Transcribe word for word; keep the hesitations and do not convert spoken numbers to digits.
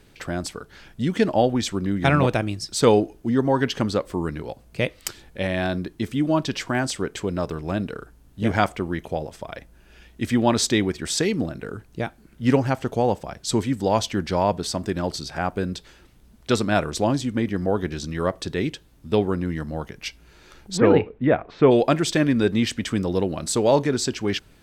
transfer. You can always renew your I don't know mor- what that means. So your mortgage comes up for renewal. Okay. And if you want to transfer it to another lender, you yeah. have to requalify. If you want to stay with your same lender, yeah. you don't have to qualify. So if you've lost your job, if something else has happened, doesn't matter. As long as you've made your mortgages and you're up to date, they'll renew your mortgage. So, really? Yeah. So understanding the niche between the little ones. So I'll get a situation